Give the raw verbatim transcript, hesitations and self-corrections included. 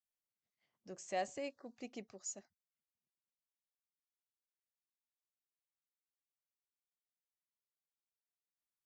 Donc c'est assez compliqué pour ça.